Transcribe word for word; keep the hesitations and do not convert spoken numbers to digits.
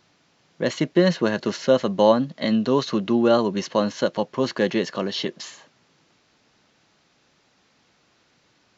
recipients will have to serve a bond and those who do well will be sponsored for postgraduate scholarships